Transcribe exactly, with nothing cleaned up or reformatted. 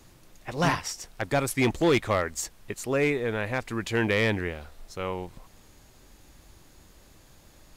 At last! I've got us the employee cards. It's late and I have to return to Andrea, so...